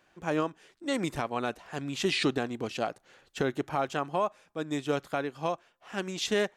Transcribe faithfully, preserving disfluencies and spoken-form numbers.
این پیام نمیتواند همیشه شدنی باشد، چرا که پرچم‌ها و نجات غریق‌ها همیشه